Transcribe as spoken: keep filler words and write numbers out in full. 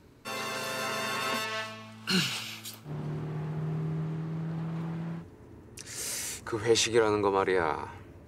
그 회식이라는 거 말이야.